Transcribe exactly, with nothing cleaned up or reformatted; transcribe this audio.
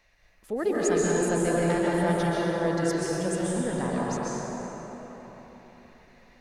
Forty percent of people said they would have had a friendship over a dispute of just one hundred dollars.